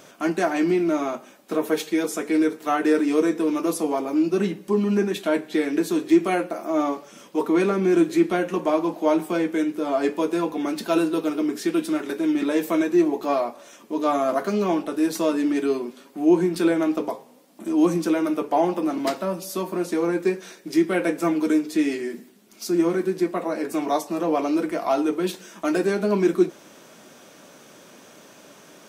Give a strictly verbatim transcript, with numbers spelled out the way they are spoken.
అంటే I mean first year, second year, third year ఎవరైతే ఉన్నారో సో వాళ్ళందరూ ఇప్పటి నుండి స్టార్ట్ చేయండి. సో జీపాట్ ఒకవేళ మీరు జీపాట్ లో బాగా క్వాలిఫై అయిపోయిన అయిపోతే ఒక మంచి కాలేజ్ లో కనుక మీకు సీట్ వచ్చినట్లయితే మీ లైఫ్ అనేది ఒక ఒక రకంగా ఉంటది. సో అది మీరు ఊహించలేనంత ఊహించలేనంత బాగుంటుంది అనమాట. సో ఫ్రెండ్స్, ఎవరైతే జీపాట్ ఎగ్జామ్ గురించి సో ఎవరైతే జీపాట్ ఎగ్జామ్ రాస్తున్నారో వాళ్ళందరికీ ఆల్ ది బెస్ట్. అండ్ అదేవిధంగా మీరు